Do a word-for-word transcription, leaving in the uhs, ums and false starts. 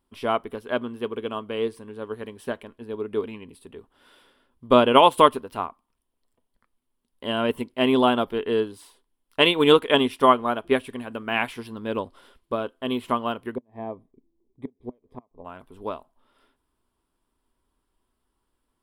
shot because Edmonds is able to get on base, and who's ever hitting second is able to do what he needs to do. But it all starts at the top. And I think any lineup is any when you look at any strong lineup, yes, you're going to have the mashers in the middle, but any strong lineup, you're going to have good play at the top of the lineup as well.